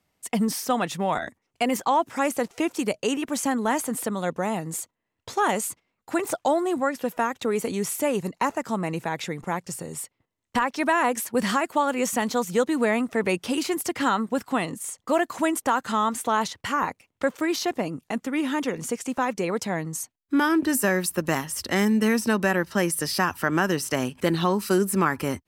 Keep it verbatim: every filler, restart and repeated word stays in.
and so much more. And is all priced at fifty to eighty percent less than similar brands. Plus, Quince only works with factories that use safe and ethical manufacturing practices. Pack your bags with high-quality essentials you'll be wearing for vacations to come with Quince. Go to quince.com slash pack for free shipping and three sixty-five day returns. Mom deserves the best, and there's no better place to shop for Mother's Day than Whole Foods Market.